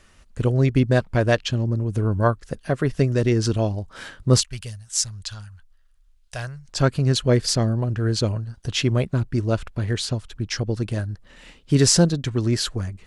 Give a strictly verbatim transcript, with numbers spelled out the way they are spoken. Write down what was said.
could only be met by that gentleman with the remark that everything that is at all must begin at some time. Then, tucking his wife's arm under his own, that she might not be left by herself to be troubled again, he descended to release Wegg,